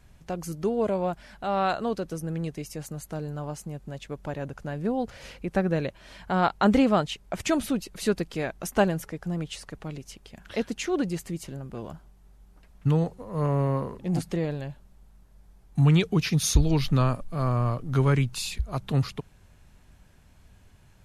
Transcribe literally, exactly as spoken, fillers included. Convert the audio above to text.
Так здорово. А, ну, вот это знаменитое, естественно, Сталин на вас нет, иначе бы порядок навел и так далее. А, Андрей Иванович, в чем суть все-таки сталинской экономической политики? Это чудо действительно было? Ну, э, индустриальное. Мне очень сложно э, говорить о том, что